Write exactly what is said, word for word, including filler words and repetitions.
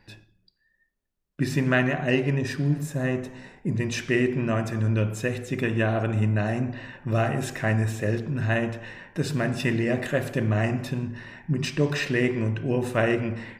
Bis in meine eigene Schulzeit in den späten neunzehnhundertsechziger Jahren hinein war es keine Seltenheit, dass manche Lehrkräfte meinten, mit Stockschlägen und Ohrfeigen